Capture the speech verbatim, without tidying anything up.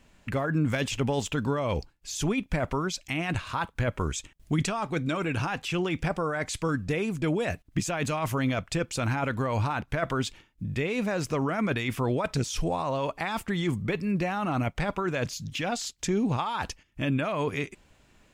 garden vegetables to grow, sweet peppers and hot peppers. We talk with noted hot chili pepper expert Dave DeWitt. Besides offering up tips on how to grow hot peppers, Dave has the remedy for what to swallow after you've bitten down on a pepper that's just too hot. And no, it,